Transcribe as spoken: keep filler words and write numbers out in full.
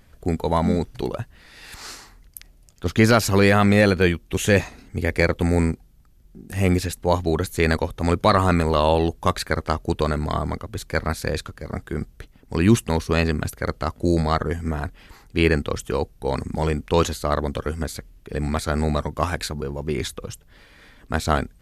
kuinka kova muut tulee. Tuossa kisassa oli ihan mieletön juttu se, mikä kertoi mun henkisestä vahvuudesta siinä kohtaa. Mä olin parhaimmillaan ollut kaksi kertaa kutonen maailmancupissa, kerran seiska, kerran kymppi. Mä olin just noussut ensimmäistä kertaa kuumaan ryhmään viisitoista joukkoon. Mä olin toisessa arvontaryhmässä, eli mä sain numeron kahdeksan viisitoista. Mä sain